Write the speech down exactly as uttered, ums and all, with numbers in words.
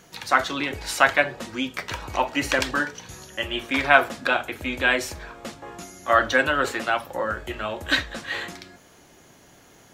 It's actually the second week of December, and if you have got, if you guys are generous enough, or you know,